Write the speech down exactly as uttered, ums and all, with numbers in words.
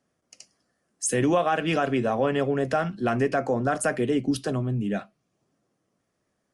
Zerua garbi-garbi dagoen egunetan landetako hondartzak ere ikusten omen dira.